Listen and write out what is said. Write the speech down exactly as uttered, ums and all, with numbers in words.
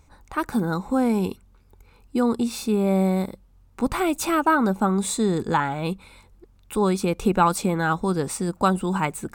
他可能会用一些不太恰当的方式来做一些贴标签啊，或者是灌输孩子